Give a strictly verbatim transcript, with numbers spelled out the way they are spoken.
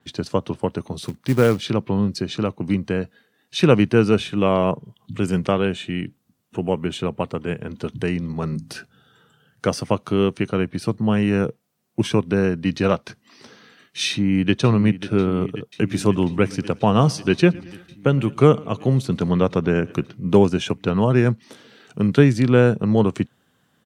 niște sfaturi foarte constructive și la pronunție, și la cuvinte, și la viteză, și la prezentare și probabil și la partea de entertainment, ca să fac fiecare episod mai ușor de digerat. Și de ce am numit episodul Brexit Upon Us? De ce? Pentru că acum suntem în data de cât? douăzeci și opt ianuarie, în trei zile, în mod oficial,